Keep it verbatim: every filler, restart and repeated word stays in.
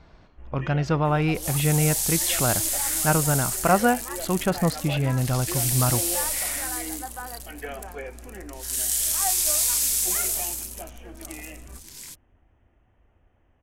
Organizovala ji Evženie Tritzschler, narozená v Praze, v současnosti žije nedaleko Výmaru.